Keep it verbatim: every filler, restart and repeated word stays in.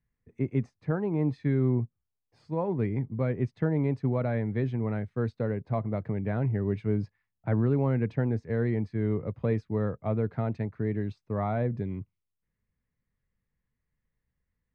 it, it's turning into slowly, but it's turning into what I envisioned when I first started talking about coming down here, which was I really wanted to turn this area into a place where other content creators thrived and